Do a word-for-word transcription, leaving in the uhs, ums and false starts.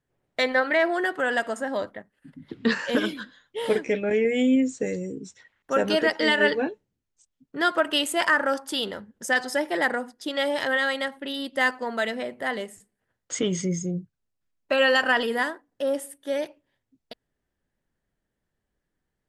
El nombre es uno, pero la cosa es otra. Eh, ¿Por qué lo dices? O sea, ¿no porque te ra- la, queda real- igual? no, porque dice arroz chino. O sea, tú sabes que el arroz chino es una vaina frita con varios vegetales. Sí, sí, sí. Pero la realidad es que